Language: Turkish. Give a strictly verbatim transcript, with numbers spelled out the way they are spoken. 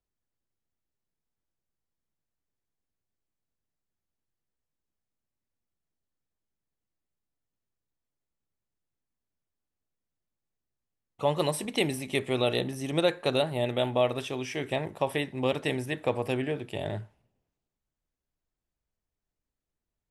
Kanka nasıl bir temizlik yapıyorlar ya? Biz yirmi dakikada, yani ben barda çalışıyorken, kafeyi barı temizleyip kapatabiliyorduk yani.